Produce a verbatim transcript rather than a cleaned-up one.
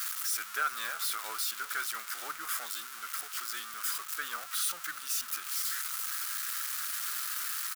Cette dernière sera aussi l'occasion pour Audiofanzine de proposer une offre payante sans publicité.